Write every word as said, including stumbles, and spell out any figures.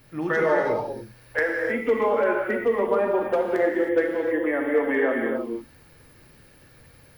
Lucho. Pero el título, el título más importante que yo tengo que mi amigo Miguel.